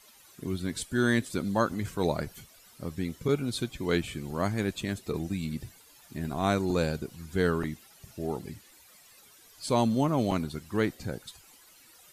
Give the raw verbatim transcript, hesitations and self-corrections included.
It was an experience that marked me for life, of being put in a situation where I had a chance to lead, and I led very poorly. Psalm one oh one is a great text.